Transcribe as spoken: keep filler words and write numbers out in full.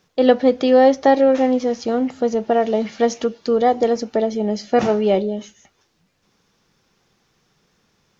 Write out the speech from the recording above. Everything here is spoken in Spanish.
El objetivo de esta reorganización fue separar la infraestructura de las operaciones ferroviarias.